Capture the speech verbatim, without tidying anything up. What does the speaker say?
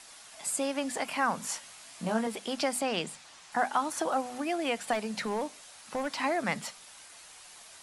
Savings accounts, known as H S As, are also a really exciting tool for retirement.